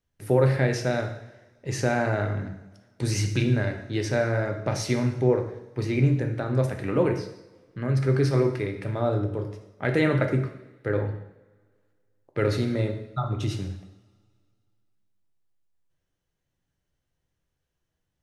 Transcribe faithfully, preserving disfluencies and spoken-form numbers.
forja esa, esa pues, disciplina y esa pasión por pues, seguir intentando hasta que lo logres, ¿no? Entonces creo que es algo que, que amaba del deporte. Ahorita ya no practico, pero, pero sí me gustaba muchísimo.